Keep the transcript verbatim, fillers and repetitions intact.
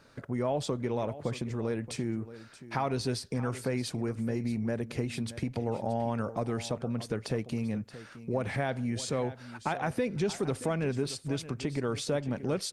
We also get a lot of questions related to how does this interface with maybe medications people are on or other supplements they're taking and what have you. So I, I think just for the front end of this this particular segment, let's